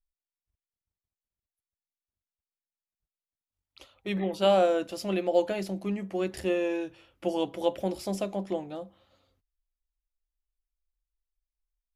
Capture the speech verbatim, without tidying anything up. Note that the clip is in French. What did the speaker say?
Oui, bon, ça, euh, de toute façon, les Marocains, ils sont connus pour être, euh, pour, pour apprendre cent cinquante langues, hein.